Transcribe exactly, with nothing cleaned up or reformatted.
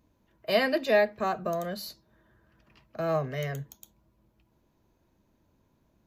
And a jackpot bonus. Oh, man.